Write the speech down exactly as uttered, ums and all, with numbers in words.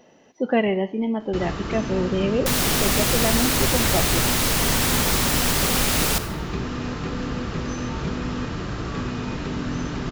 Su carrera cinematográfica fue breve, pese a que el anuncio contagió.